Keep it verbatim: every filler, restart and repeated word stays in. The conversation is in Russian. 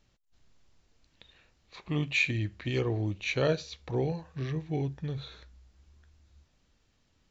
включи первую часть про животных